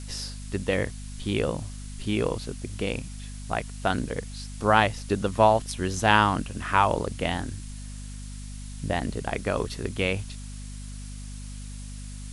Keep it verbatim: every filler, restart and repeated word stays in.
did their peal peals at the gate like thunders. Thrice did the vaults resound and howl again. Then did I go to the gate.